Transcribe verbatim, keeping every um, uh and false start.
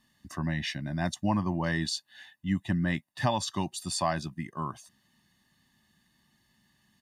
information. And that's one of the ways you can make telescopes the size of the Earth.